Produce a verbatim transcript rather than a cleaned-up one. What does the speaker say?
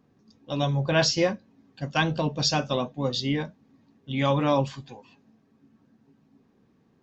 La democràcia, que tanca el passat a la poesia, li obre el futur.